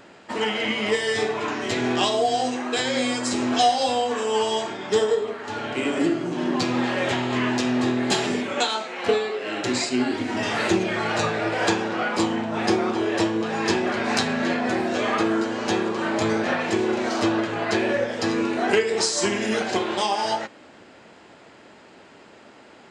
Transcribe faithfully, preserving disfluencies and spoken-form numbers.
I won't dance on one girl in my baby suit. Hey Sue, come on.